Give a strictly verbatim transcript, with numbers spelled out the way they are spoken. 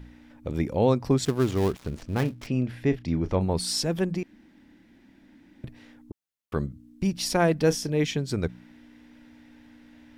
of the all-inclusive resort since nineteen fifty, with almost seventy from beachside destinations in the